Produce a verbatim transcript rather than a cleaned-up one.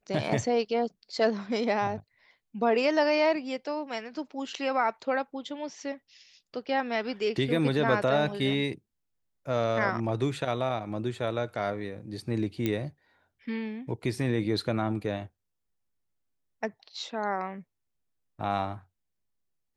हैं। ऐसा है क्या? चलो यार। हाँ। बढ़िया लगा यार, ये तो मैंने तो पूछ लिया, अब आप थोड़ा पूछो मुझसे। तो क्या मैं भी ठीक देखती है, हूँ मुझे कितना आता है बता कि मुझे। अ, हाँ। मधुशाला मधुशाला काव्य जिसने लिखी है, हम्म। वो किसने लिखी है, उसका नाम क्या है? अच्छा। हाँ।